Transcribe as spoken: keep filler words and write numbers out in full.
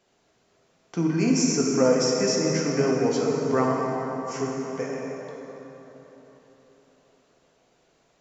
To Lee's surprise, his intruder was a brown fruit bat.